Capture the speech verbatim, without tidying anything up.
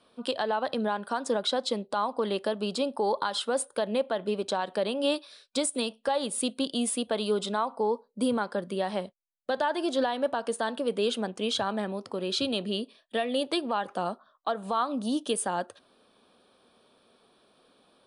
के अलावा इमरान खान सुरक्षा चिंताओं को लेकर बीजिंग को आश्वस्त करने पर भी विचार करेंगे, जिसने कई सी पी ई सी परियोजनाओं को धीमा कर दिया है। बता दें कि जुलाई में पाकिस्तान के विदेश मंत्री शाह महमूद कुरैशी ने भी रणनीतिक वार्ता और वांग यी के साथ